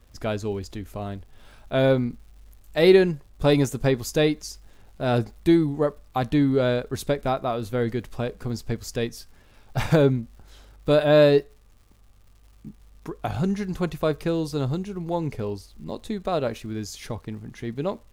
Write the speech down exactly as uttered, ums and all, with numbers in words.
These guys always do fine. Um, Aiden playing as the Papal States. Uh, do rep- I do uh, respect that. That was very good to play come as Papal States. Um, but uh, one hundred twenty-five kills and one hundred one kills. Not too bad actually with his shock infantry, but not